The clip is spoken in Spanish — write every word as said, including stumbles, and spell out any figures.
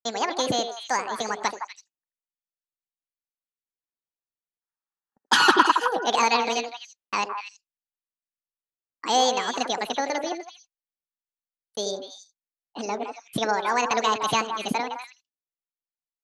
mismo ya porque dice toda, dice como actual. Hay que adorar el rollo. A ver. Ay, no, creativo, ¿por qué te gusta lo tuyo? Sí. Es loco. Sí, como, no, bueno, esta Luca es especial y tesoro.